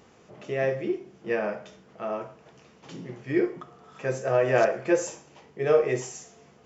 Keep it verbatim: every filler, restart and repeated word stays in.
K I V yeah uh keep in view cause uh yeah because you know it's